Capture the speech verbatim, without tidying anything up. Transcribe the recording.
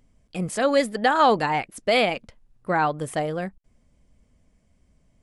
"And so is the dog, I expect," growled the sailor.